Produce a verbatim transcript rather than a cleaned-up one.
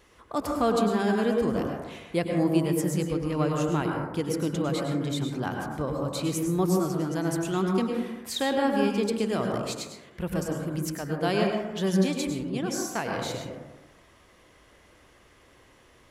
Odchodzi na emeryturę. Jak mówi, decyzję podjęła już w maju, kiedy skończyła siedemdziesiąt lat, bo choć jest mocno związana z przylądkiem, trzeba wiedzieć, kiedy odejść. Profesor Chybicka dodaje, że z dziećmi nie rozstaje się.